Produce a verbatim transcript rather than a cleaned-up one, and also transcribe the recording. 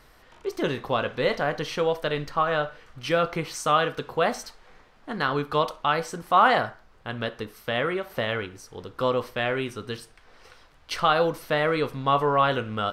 We still did quite a bit. I had to show off that entire jerkish side of the quest. And now we've got ice and fire. And met the Fairy of Fairies, or the God of Fairies, or this child fairy of Mother Island